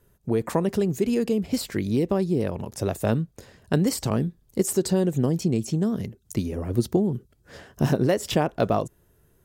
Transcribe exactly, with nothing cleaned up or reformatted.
We're chronicling video game history year by year on Octal F M, and this time it's the turn of nineteen eighty-nine, the year I was born. Uh, let's chat about